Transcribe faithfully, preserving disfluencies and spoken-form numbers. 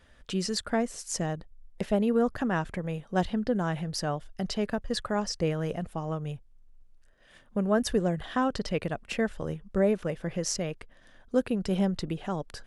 Jesus Christ said, "If any will come after me, let him deny himself, and take up his cross daily, and follow me." When once we learn how to take it up cheerfully, bravely for his sake, looking to him to be helped,